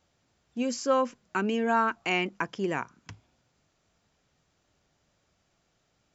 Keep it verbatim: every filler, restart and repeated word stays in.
Yusuf Amirah and Aqilah.